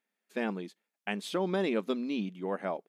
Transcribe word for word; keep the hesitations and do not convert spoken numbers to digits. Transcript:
families, and so many of them need your help.